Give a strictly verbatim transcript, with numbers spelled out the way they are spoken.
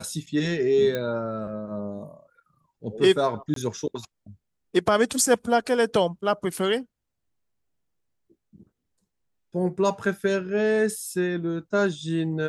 diversifié et euh, on peut et, faire plusieurs choses. Et parmi tous ces plats, quel est ton plat préféré? Mon plat préféré, c'est le tagine